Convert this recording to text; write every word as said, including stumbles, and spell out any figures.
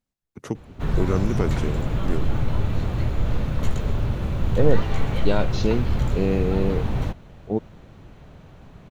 Çok önemli bence ya. Bilmiyorum. Evet ya şey eee, o